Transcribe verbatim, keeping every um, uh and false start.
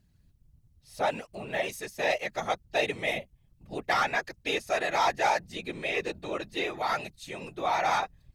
सन उन्नैस सय एकहत्तरि मे भूटानक तेसर राजा जिगमेद दोर्जे वाङछ्युग द्वारा